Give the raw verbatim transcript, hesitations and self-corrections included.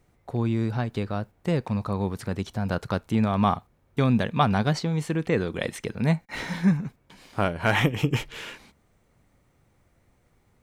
こういう背景があってこの化合物ができたんだとかっていうのはまあ読んだり、まあ流し読みする程度ぐらいですけどねはいはい